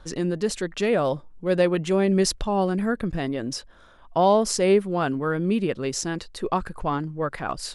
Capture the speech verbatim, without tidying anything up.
in the district jail, where they would join Miss Paul and her companions. All save one were immediately sent to Occoquan Workhouse.